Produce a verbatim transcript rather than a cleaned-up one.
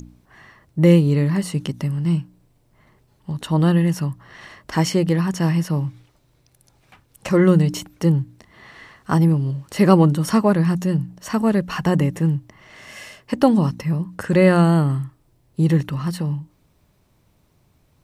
내 일을 할 수 있기 때문에 어, 전화를 해서 다시 얘기를 하자 해서 결론을 짓든 아니면 뭐 제가 먼저 사과를 하든 사과를 받아내든 했던 것 같아요. 그래야 일을 또 하죠.